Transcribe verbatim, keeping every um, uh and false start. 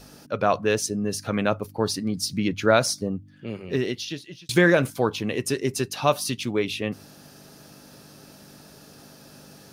about this and this coming up. Of course, it needs to be addressed, and mm-hmm. it's just it's just very unfortunate. It's a it's a tough situation.